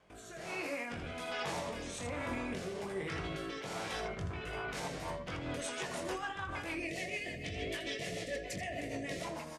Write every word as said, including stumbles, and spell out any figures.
It's just what I'm feeling.